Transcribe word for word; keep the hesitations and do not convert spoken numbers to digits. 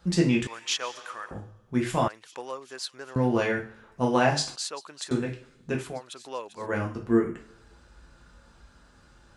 Continue to unshell the kernel. We find, below this mineral layer, a last silken tunic that forms a globe around the brood.